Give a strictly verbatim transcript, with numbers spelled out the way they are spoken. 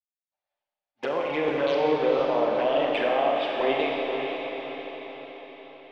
Don't you know there are nine jobs waiting?